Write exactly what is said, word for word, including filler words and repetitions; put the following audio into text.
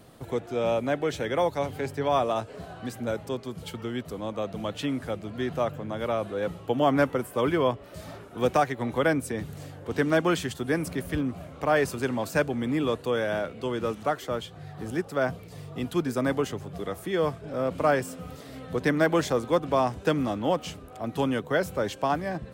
Kot uh, najboljša igralka festivala, mislim, da je to tudi čudovito, no, da domačinka dobi tako nagrado. Je po mojem nepredstavljivo v taki konkurenci. Potem najboljši študentski film Prize oziroma Vse bo minilo, to je Dovydas Drakšas iz Litve in tudi za najboljšo fotografijo uh, Prize. Potem najboljša zgodba Temna noč, Antonio Cuesta iz Španije.